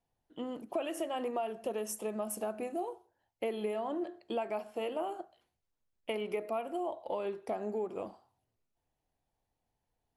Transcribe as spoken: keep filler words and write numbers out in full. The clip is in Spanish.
Mm, ¿Cuál es el animal terrestre más rápido? ¿El león, la gacela, el guepardo o el canguro?